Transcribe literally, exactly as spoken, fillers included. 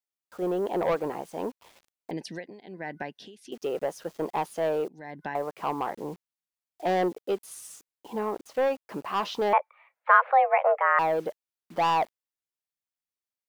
Cleaning and Organizing, and it's written and read by Casey Davis with an essay read by Raquel Martin. And it's, you know, it's very compassionate, thoughtfully written guide that